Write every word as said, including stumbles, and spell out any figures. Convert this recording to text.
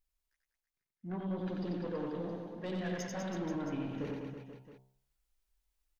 Non molto tempo dopo venne arrestato nuovamente.